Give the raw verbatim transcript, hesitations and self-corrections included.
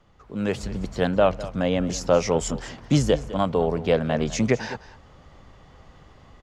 Üniversitede bitirəndə artıq müəyyən bir staj olsun. Biz də buna doğru gəlməliyik. Çünki